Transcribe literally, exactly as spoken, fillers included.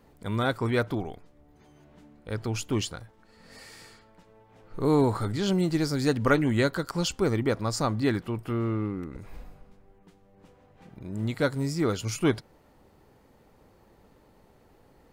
на клавиатуру. Это уж точно. Ох, а где же мне интересно взять броню? Я как флешпен, ребят, на самом деле. Тут э, никак не сделаешь. Ну что это?